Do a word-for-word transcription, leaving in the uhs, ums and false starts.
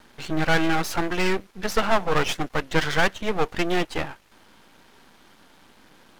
Генеральную Ассамблею безоговорочно поддержать его принятие.